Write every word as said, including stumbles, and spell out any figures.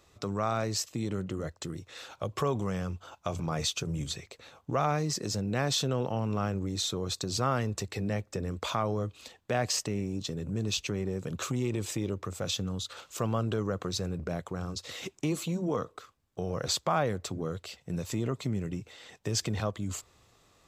The Rise Theater Directory, a program of Maestra Music. Rise is a national online resource designed to connect and empower backstage and administrative and creative theater professionals from underrepresented backgrounds. If you work or aspire to work in the theater community, this can help you